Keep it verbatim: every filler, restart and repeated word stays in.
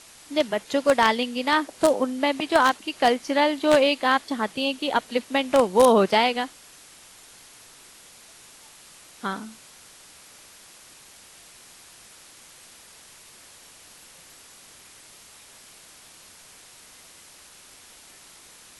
अपने बच्चों को डालेंगी ना तो उनमें भी जो आपकी कल्चरल जो एक आप चाहती हैं कि अपलिफ्टमेंट हो वो हो जाएगा। हाँ